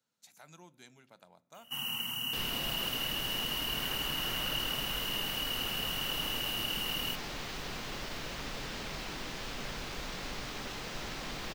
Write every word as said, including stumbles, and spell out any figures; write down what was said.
재단으로 뇌물 받아왔다.